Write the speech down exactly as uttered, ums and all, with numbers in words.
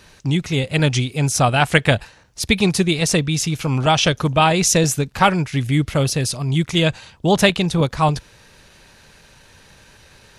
nuclear energy in South Africa. Speaking to the S A B C from Russia, Kubai says the current review process on nuclear will take into account